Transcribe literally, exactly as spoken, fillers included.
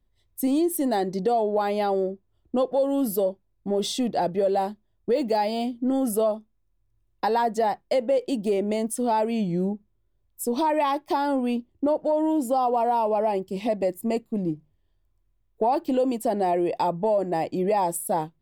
tinye isi na ndịda ọwụwa anyanwụ n'okporo ụzọ Moshood Abiola wee ganye n'ụzọ Alaja ebe ị ga-eme ntụgharị U, tụgharịa aka nri n'okporo ụzọ awara awara nke Herbert Mekuli kwọọ kilomita narị abụọ na iri asaa